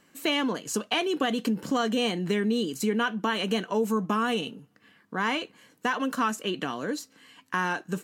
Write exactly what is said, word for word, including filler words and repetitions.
family. So anybody can plug in their needs. You're not buying, again, overbuying, right? That one costs eight dollars. Uh, the